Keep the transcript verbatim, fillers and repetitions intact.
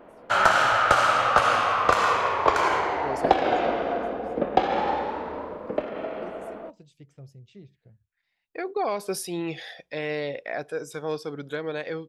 Com certeza. Você gosta de ficção científica? Eu gosto, assim, é, até você falou sobre o drama, né? Eu